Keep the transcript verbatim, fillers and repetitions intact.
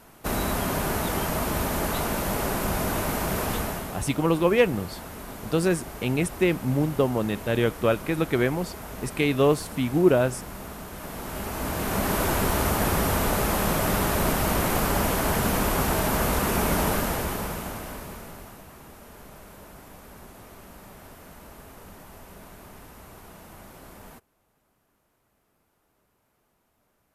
Así como los gobiernos. Entonces, en este mundo monetario actual, ¿qué es lo que vemos? Es que hay dos figuras